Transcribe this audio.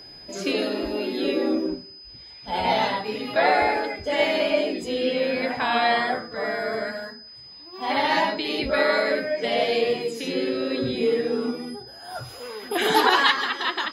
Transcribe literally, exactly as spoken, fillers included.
To you. Happy birthday, dear Harper. Happy birthday to you.